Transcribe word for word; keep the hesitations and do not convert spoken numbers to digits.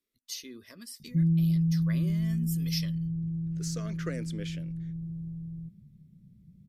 to Hemisphere and Transmission. The song Transmission